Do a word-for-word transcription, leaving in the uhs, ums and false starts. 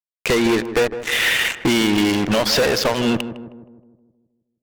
que irte y no sé, son